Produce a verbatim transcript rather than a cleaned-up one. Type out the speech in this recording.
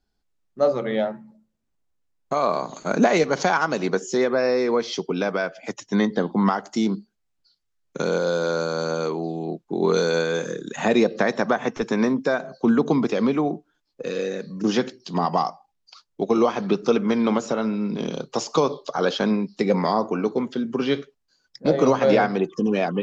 نظري يعني. اه لا يبقى فيها عملي، بس هي بقى ايه وش كلها بقى في حته ان انت بيكون معاك تيم. آه والهاريه بتاعتها بقى حته ان انت كلكم بتعملوا آه بروجكت مع بعض، وكل واحد بيطلب منه مثلا آه، تاسكات علشان تجمعوها كلكم في البروجكت. ممكن ايوه واحد فاهم. يعمل التاني ما يعمل